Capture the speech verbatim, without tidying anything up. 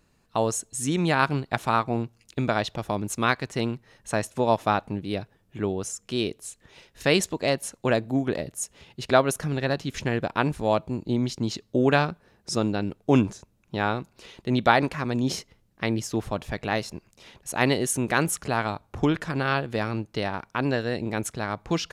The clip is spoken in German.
aus sieben Jahren Erfahrung im Bereich Performance Marketing. Das heißt, worauf warten wir? Los geht's. Facebook Ads oder Google Ads? Ich glaube, das kann man relativ schnell beantworten, nämlich nicht oder, sondern und. Ja? Denn die beiden kann man nicht eigentlich sofort vergleichen. Das eine ist ein ganz klarer Pull-Kanal, während der andere ein ganz klarer Push-Kanal